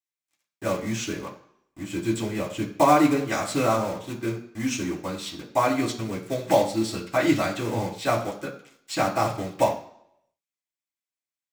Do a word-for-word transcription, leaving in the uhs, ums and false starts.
要雨水嘛，雨水最重要，所以巴力跟亚瑟拉哦是跟雨水有关系的。巴力又称为风暴之神，他一来就哦下下大风暴。